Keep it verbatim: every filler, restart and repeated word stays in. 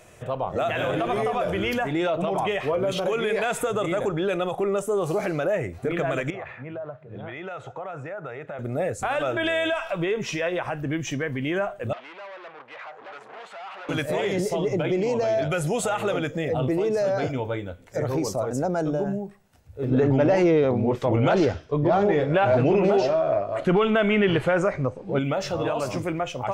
طبعا لا يعني لو طبق طبق بليله بليله طبعا مش كل الناس تقدر تاكل بليله، انما كل الناس تقدر تروح الملاهي تركب مراجيح. مين اللي قال لك كده؟ البليله سكرها زياده يتعب الناس. البليله بيمشي اي حد بيمشي يبيع بليله. بليله ولا مرجيحه؟ البسبوسه احلى من الاثنين. البليله البسبوسه احلى من الاثنين. البليله بيني وبينك رخيصه، انما الجمهور الملاهي والماليه يعني لا اكتبوا لنا مين اللي فاز. احنا المشهد يلا نشوف المشهد.